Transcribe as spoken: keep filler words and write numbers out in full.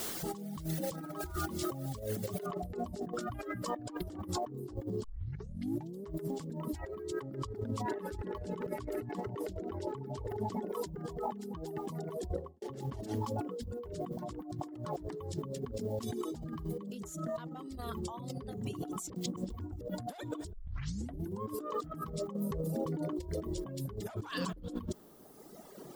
It's Abama on the beat.